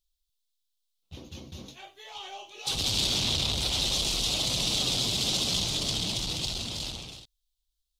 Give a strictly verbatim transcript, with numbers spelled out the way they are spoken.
F B I, open up!